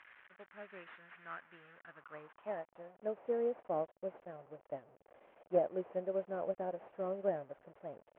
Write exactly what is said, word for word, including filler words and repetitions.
Hypnotization not being of a grave character, no serious fault was found with them. Yet Lucinda was not without a strong ground of complaint.